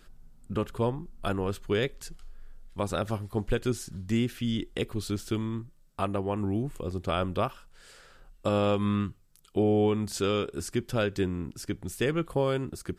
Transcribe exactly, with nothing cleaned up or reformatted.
Punkt com, ein neues Projekt, was einfach ein komplettes DeFi-Ecosystem under one roof, also unter einem Dach. Ähm, und äh, es gibt halt den, es gibt einen Stablecoin, es gibt